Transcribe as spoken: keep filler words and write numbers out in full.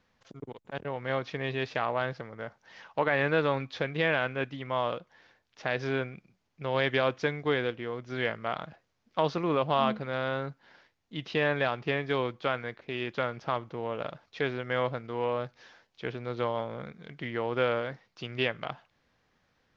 是我，但是我没有去那些峡湾什么的。我感觉那种纯天然的地貌才是挪威比较珍贵的旅游资源吧。奥斯陆的话，可嗯，能一天两天就转的可以转的差不多了，确实没有很多就是那种旅游的景点吧。